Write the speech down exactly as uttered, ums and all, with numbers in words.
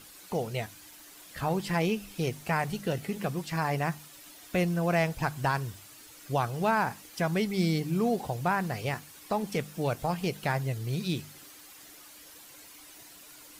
โกะเนี่ยเขาใช้เหตุการณ์ที่เกิดขึ้นกับลูกชายนะเป็นแรงผลักดันหวังว่าจะไม่มีลูกของบ้านไหนอ่ะต้องเจ็บปวดเพราะเหตุการณ์อย่างนี้อีก